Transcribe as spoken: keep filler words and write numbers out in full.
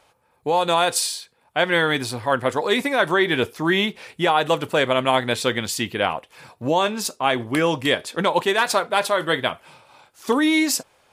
Well, no, that's... I haven't ever made this a hard and fast rule. Anything I've rated a three, yeah, I'd love to play it, but I'm not necessarily going to seek it out. Ones, I will get. Or no, okay, that's how, that's how I break it down. Threes,